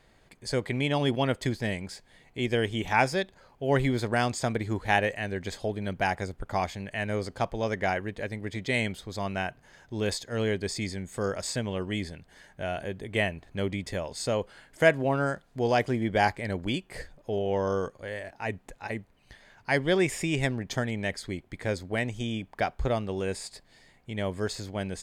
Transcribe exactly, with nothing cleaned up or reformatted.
So it can mean only one of two things. Either he has it, or he was around somebody who had it and they're just holding him back as a precaution. And there was a couple other guys. I think Richie James was on that list earlier this season for a similar reason. Uh, again, no details. So Fred Warner will likely be back in a week, or I, I, I really see him returning next week, because when he got put on the list, you know, versus when the